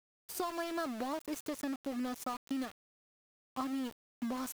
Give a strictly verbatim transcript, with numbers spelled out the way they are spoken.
समयमा bus station पुग्न सकिनँ अनि बस